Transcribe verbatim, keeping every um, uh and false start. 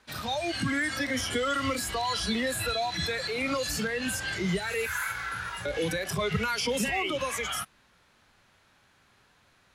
Kaltblütiger Stürmerstar schließt er ab, der einundzwanzigjährige. Und dort kann übernehmen. Schuss und das ist